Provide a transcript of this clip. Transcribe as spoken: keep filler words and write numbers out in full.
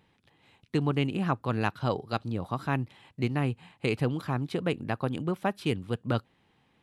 Từ một nền y học còn lạc hậu gặp nhiều khó khăn, đến nay hệ thống khám chữa bệnh đã có những bước phát triển vượt bậc.